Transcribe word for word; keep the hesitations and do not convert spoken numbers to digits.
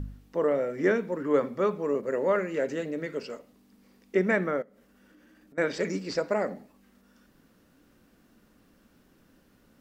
pour vieux, pour jouer un peu, pour, pour voir, il n'y a rien de mieux que ça. Et même, même celui qui s'apprend.